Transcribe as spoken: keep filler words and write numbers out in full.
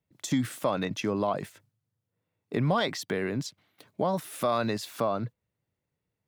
too fun into your life. In my experience, while fun is fun,